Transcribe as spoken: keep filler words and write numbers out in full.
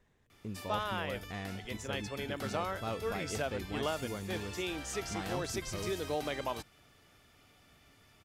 in Baltimore, Five. And again tonight's winning numbers are thirty-seven, eleven, fifteen, sixty-four, sixty-two, and the gold mega ball.